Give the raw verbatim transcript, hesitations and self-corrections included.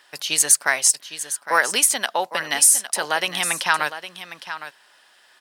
with Jesus Christ, with Jesus Christ, or at least an openness, least an to, openness letting him encounter, to letting him encounter